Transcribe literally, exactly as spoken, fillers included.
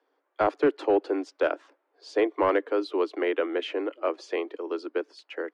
After Tolton's death, Saint Monica's was made a mission of Saint Elizabeth's Church.